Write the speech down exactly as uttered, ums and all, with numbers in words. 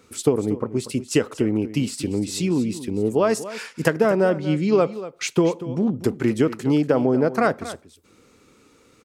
в сторону и пропустить тех, кто имеет истинную силу, истинную власть. И тогда она объявила, что Будда придет к ней домой на трапезу.